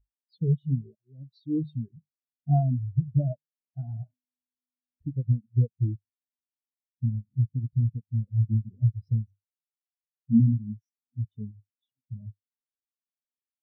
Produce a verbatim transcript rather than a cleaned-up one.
sorcery. I love sorcery. Um, but uh, people don't get the, you know, the sort of concept of the idea that emphasizes memories, which is, you know,